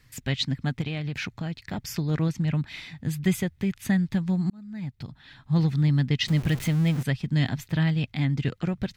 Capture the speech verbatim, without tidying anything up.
спечних матеріалів шукають капсулу розміром з десятицентову монету. Головний медичний працівник Західної Австралії Ендрю Робертс